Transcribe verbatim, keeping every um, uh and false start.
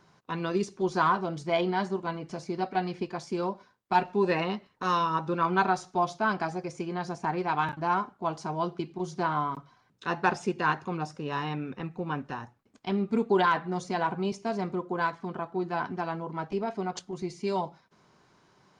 en no disposar d'eines d'organització i de planificació per poder donar una resposta en cas que sigui necessari davant de qualsevol tipus d'adversitat com les que ja hem comentat. Hem procurat no ser alarmistes, hem procurat fer un recull de la normativa, fer una exposició